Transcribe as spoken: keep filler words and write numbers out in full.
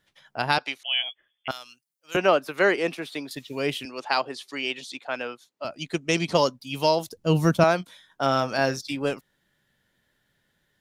Uh, happy for him. Um, but no, it's a very interesting situation with how his free agency kind of, uh, you could maybe call it devolved over time, um, as he went